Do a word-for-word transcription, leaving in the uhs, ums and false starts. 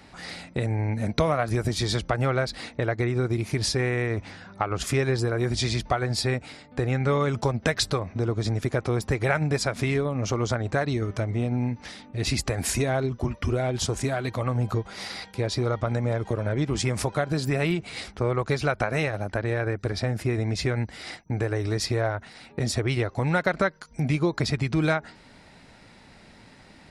en, en todas las diócesis españolas. Él ha querido dirigirse a los fieles de la diócesis hispalense teniendo el contexto de lo que significa todo este gran desafío, no solo sanitario, también existencial, cultural, social, económico, que ha sido la pandemia del coronavirus, y enfocar desde ahí todo lo que es la tarea, la tarea de presencia y de misión de la Iglesia en Sevilla, con una carta, digo, que se titula